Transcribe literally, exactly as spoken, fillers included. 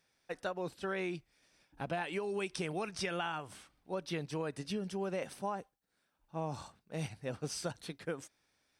eight double three about your weekend. What did you love? What did you enjoy? Did you enjoy that fight? Oh, man, that was such a good fight.